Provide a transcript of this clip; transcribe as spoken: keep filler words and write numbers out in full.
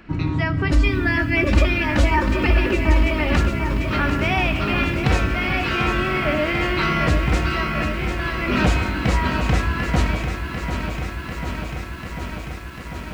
So put your love in it, baby. I'm begging, begging you.